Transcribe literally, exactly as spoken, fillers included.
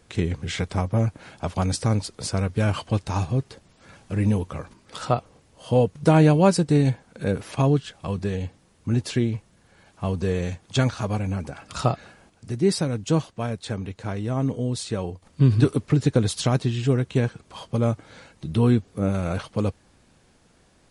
کې مشرتابه افغانستان سره بیا خپل تعهد رینیو کړ. خو دا یوازې د فوج او د ملټری او د جنگ خبره نه ده. د دې سره جوخ باید چې امریکایان اوس یو د پولیټیکل استراتیژي جوړه کړي، خپل دوی خپل